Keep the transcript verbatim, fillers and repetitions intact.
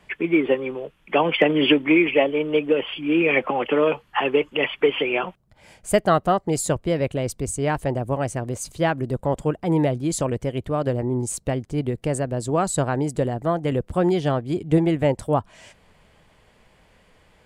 des animaux. Donc, ça nous oblige d'aller négocier un contrat avec la S P C A. Cette entente mise sur pied avec la S P C A afin d'avoir un service fiable de contrôle animalier sur le territoire de la municipalité de Casabazois sera mise de l'avant dès le premier janvier deux mille vingt-trois.